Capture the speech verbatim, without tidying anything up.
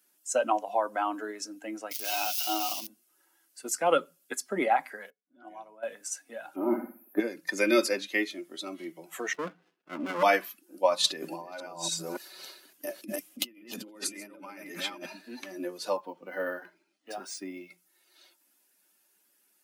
setting all the hard boundaries and things like that. Um, so it's got a, it's pretty accurate in a lot of ways. Yeah. All right. Good. Because I know it's education for some people. For sure. My wife watched it while I was so getting towards the end of my addiction, and it was helpful for her yeah. to see